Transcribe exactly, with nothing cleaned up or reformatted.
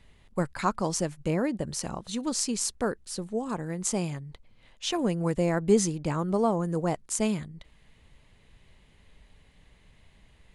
Where cockles have buried themselves, you will see spurts of water and sand, showing where they are busy down below in the wet sand.